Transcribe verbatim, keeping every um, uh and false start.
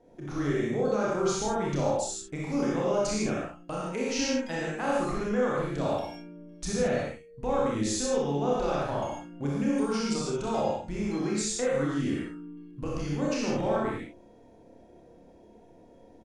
creating more diverse Barbie dolls, including a Latina, an Asian, and an African-American doll. Today, Barbie is still a beloved icon, with new versions of the doll being released every year. But the original Barbie